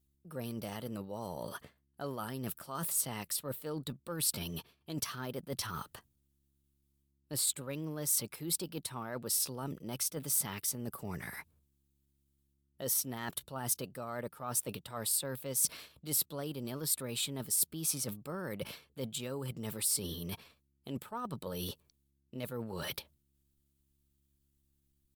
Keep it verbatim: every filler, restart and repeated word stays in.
Granddad in the wall. A line of cloth sacks were filled to bursting and tied at the top. A stringless acoustic guitar was slumped next to the sacks in the corner. A snapped plastic guard across the guitar's surface displayed an illustration of a species of bird that Joe had never seen, and probably never would.